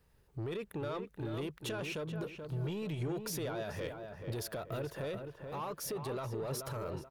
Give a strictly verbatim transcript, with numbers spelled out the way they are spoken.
मिरिक नाम लेप्चा शब्द मीर योक से आया है, जिसका अर्थ है आग से जला हुआ स्थान।